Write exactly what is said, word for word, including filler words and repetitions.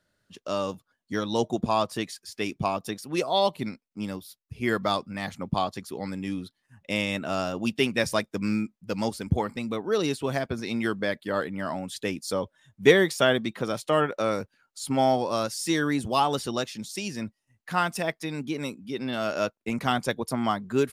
of your local politics, state politics. We all can, you know, hear about national politics on the news, and uh, we think that's like the the most important thing, but really it's what happens in your backyard, in your own state. So very excited because I started a small uh, series while it's election season, contacting, getting getting uh, uh, in contact with some of my good